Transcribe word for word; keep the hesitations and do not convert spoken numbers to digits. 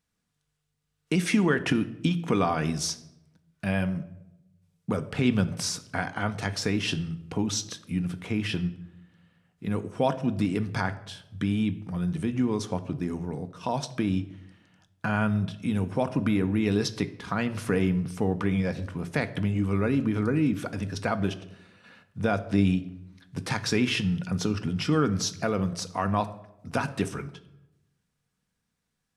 if you were to equalize um, well, payments uh, and taxation post-unification, you know, what would the impact be on individuals? What would the overall cost be? And, you know, what would be a realistic time frame for bringing that into effect? I mean, you've already, we've already, I think, established that the the taxation and social insurance elements are not that different.